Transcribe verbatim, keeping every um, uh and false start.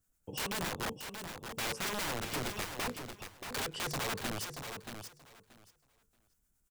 확인하고 확인하고 어, 사용하는 느낌을 받고 그렇게 해서 받고